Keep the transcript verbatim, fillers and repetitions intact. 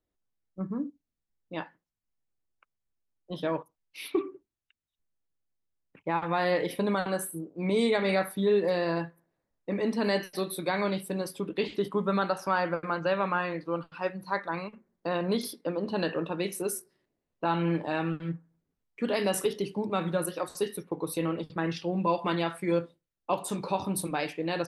Mhm. Ja, ich auch. Ja, weil ich finde, man ist mega, mega viel äh, im Internet so zugange und ich finde, es tut richtig gut, wenn man das mal, wenn man selber mal so einen halben Tag lang äh, nicht im Internet unterwegs ist, dann ähm, tut einem das richtig gut, mal wieder sich auf sich zu fokussieren. Und ich meine, Strom braucht man ja für auch zum Kochen zum Beispiel, ne?